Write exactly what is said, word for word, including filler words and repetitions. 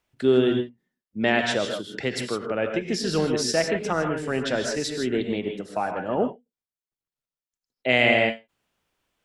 good matchups with Pittsburgh, but I think this is only the second time in franchise history they've made it to five and oh. And